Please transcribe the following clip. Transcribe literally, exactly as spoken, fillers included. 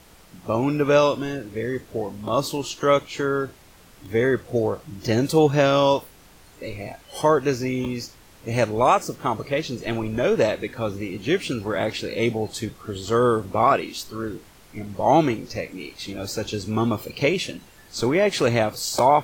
bone development, very poor muscle structure, very poor dental health. They had heart disease. They had lots of complications, and we know that because the Egyptians were actually able to preserve bodies through embalming techniques, you know, such as mummification. So we actually have soft